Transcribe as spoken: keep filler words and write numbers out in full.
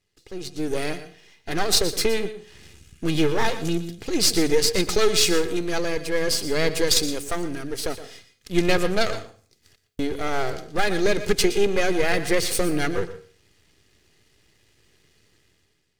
Please do that. And also, too, when you write me, please do this. Enclose your email address, your address, and your phone number, so you never know. You uh, write a letter, put your email, your address, phone number.